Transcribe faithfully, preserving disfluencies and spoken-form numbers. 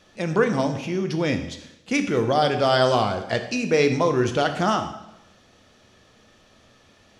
and bring home huge wins. Keep your ride or die alive at ebay motors dot com.